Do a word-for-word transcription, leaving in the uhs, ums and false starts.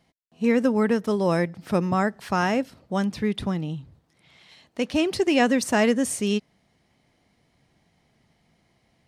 Hear the word of the Lord from Mark five, one through twenty. They came to the other side of the sea,